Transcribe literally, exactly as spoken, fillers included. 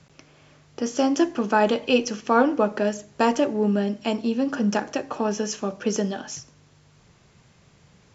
the centre provided aid to foreign workers battered women and even conducted courses for prisoners